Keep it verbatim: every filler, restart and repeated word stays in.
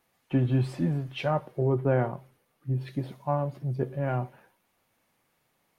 Did you see the chap over there, with his arms in the air?